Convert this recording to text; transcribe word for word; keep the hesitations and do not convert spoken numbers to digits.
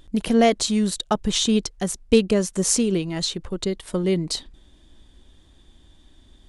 Nicolette used up a sheet as big as the ceiling, as she put it, for lint.